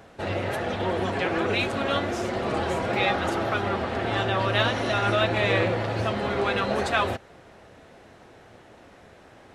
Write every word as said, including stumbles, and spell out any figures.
Currículums, que me surja alguna oportunidad laboral, la verdad que está muy bueno, mucha